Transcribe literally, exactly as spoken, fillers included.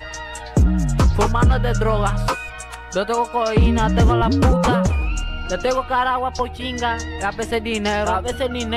Fumando de drogas. Yo tengo cocaína, tengo la puta. Yo tengo caragua por chinga. A veces dinero, a veces dinero.